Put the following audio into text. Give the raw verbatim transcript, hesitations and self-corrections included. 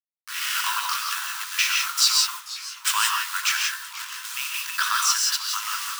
I'll include that in the mission notes. Finally, Richard, maybe the concept I am